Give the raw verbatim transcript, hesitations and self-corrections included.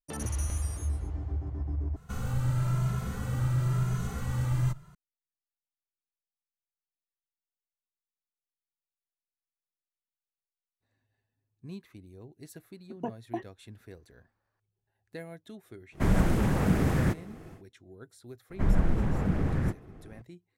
Neat Video is a video noise reduction filter. There are two versions, which works with frame sizes up to seven twenty